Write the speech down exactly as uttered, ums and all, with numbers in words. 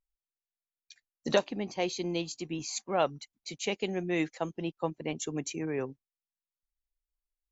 The documentation needs to be scrubbed to check and remove company confidential material.